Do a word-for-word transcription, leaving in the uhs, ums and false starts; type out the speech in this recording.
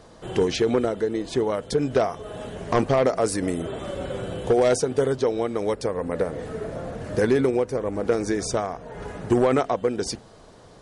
to she muna gani cewa tun da an fara azumi kowa ya san darajar wannan watan Ramadan, dalilin watan Ramadan zai sa duk wani abin da suke